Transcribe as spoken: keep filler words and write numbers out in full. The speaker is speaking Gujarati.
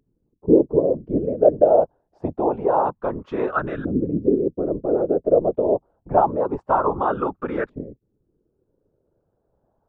ખોખો, ગિલ્લી દંડા, સિતોલિયા, કંચે અને લંગડી જેવી પરંપરાગત રમતો ગ્રામ્ય વિસ્તારોમાં લોકપ્રિય છે.